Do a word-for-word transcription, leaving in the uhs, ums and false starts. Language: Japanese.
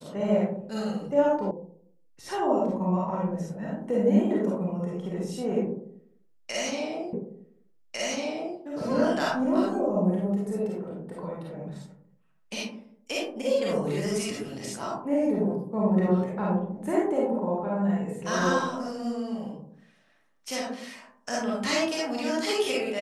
で、で、あと、シャワーとかもあるんですよね。で、ネイルとかもできるし、なんかいろ、そうなんだ。いろんなあ、のが無料でついてくるって書いてありました。え、ネイルも無料でついてくるんですか？ネイルも無料で、あの、全店舗かわからないですけど、ああー、うんうんうん。じゃあ、あの、体験、無料体験みた